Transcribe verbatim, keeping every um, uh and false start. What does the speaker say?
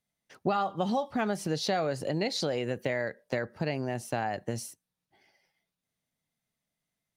Well, the whole premise of the show is initially that they're they're putting this uh, this